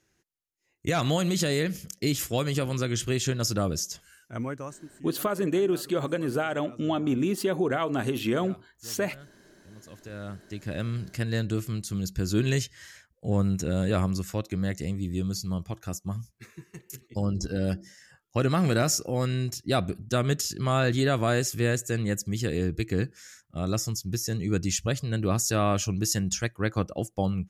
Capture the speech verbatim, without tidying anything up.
Ja, moin Michael, ich freue mich auf unser Gespräch, schön, dass du da bist. Os fazendeiros que organizaram uma milícia rural na região, wir haben uns auf der D K M kennenlernen dürfen, zumindest persönlich, und äh, ja, haben sofort gemerkt, irgendwie, wir müssen mal einen Podcast machen. Und äh, heute machen wir das, und ja, damit mal jeder weiß, wer ist denn jetzt Michael Bickel, äh, lass uns ein bisschen über dich sprechen, denn du hast ja schon ein bisschen Track Record aufbauen